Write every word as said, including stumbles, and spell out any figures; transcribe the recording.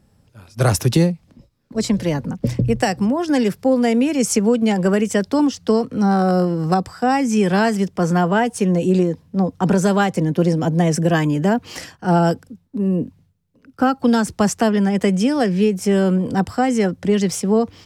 Здравствуйте. Очень приятно. Итак, можно ли в полной мере сегодня говорить о том, что э, в Абхазии развит познавательный или ну, образовательный туризм, одна из граней, да? Э, как у нас поставлено это дело? Ведь э, Абхазия, прежде всего,